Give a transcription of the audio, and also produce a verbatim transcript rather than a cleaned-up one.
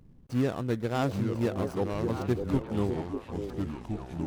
Dir an der Garage hier aus Gucken.